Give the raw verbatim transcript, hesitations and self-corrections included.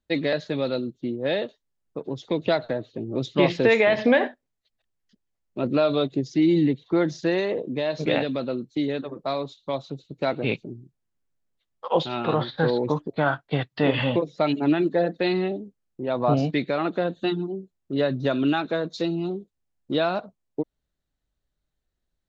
Gas से बदलती है तो उसको क्या कहते हैं उस किससे प्रोसेस को? गैस में? मतलब किसी लिक्विड से गैस में जब गैस। बदलती है तो बताओ उस प्रोसेस को क्या ठीक। कहते हैं? उस हाँ प्रोसेस तो को उसको क्या कहते हैं? उसको संघनन कहते हैं, या हम्म। वाष्पीकरण कहते हैं, या जमना कहते हैं, या